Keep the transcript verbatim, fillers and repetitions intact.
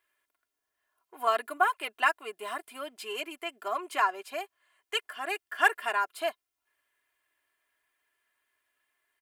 વર્ગમાં કેટલાક વિદ્યાર્થીઓ જે રીતે ગમ ચાવે છે તે ખરેખર ખરાબ છે.